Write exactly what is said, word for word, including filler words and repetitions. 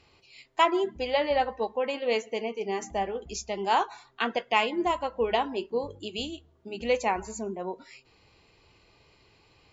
కానీ పిల్లలు ఇలాగ పకోడీలు వేస్తేనే తినేస్తారు ఇష్టంగా. అంత టైం దాకా కూడా మీకు ఇవి మిగిలే ఛాన్సెస్ ఉండవు.